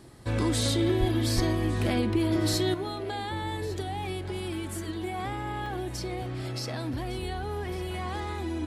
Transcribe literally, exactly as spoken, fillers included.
不是谁改变，是我们对彼此了解，像朋友一样